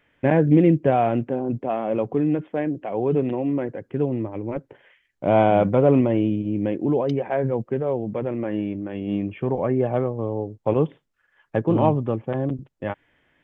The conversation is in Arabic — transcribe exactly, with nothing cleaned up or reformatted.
لا يا زميلي، انت انت انت لو كل الناس فاهم اتعودوا ان هم يتاكدوا من المعلومات، آه مم. بدل ما ي... ما يقولوا اي حاجه وكده، وبدل ما ي... ما ينشروا اي حاجه وخلاص، هيكون مم. افضل، فاهم يعني.